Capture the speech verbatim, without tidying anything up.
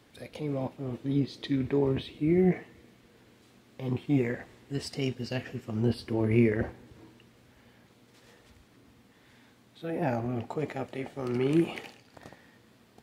that came off of these two doors here and here. This tape is actually from this door here. So yeah, a little quick update from me.